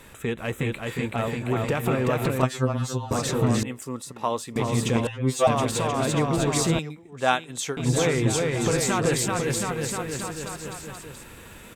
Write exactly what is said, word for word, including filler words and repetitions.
Fit, I think, I think, uh, I think would definitely like to flex muscle and influence the policy-making agenda. We saw, saw, you know, we're seeing that in certain ways, but it's not. It's not. It's not. It's not.